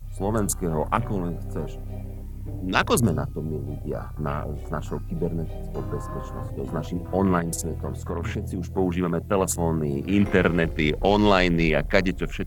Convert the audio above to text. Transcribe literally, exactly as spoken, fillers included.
slovenského, ako len chceš. Ako sme na tom my ľudia, na, s našou kybernetickou bezpečnosťou, s našim online svetom? Skoro všetci už používame telefóny, internety, online a kadečo všetko.